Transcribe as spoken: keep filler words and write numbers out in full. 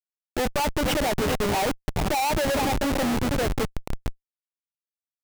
उपाध्यक्ष राजेश